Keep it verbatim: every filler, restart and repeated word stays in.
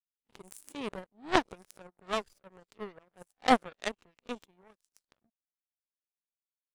you can see that nothing so gross or material has ever entered into your system.